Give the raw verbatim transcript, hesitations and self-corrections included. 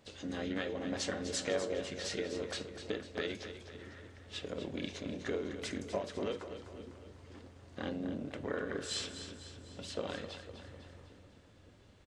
And now you may want to mess around with the scale gauge. You can see it looks a bit big. So we can go to particle look. And where's the size?